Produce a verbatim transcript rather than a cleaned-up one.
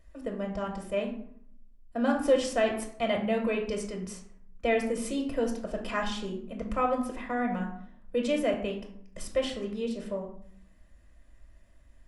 Then went on to say, among such sites, and at no great distance, there is the sea coast of Akashi in the province of Harima, which is, I think, especially beautiful.